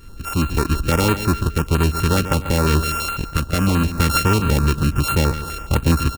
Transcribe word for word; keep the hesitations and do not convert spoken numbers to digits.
Слушай, и вторая цифра, которая вчера попалась, пока мы не хорошо об этом писал, о том, что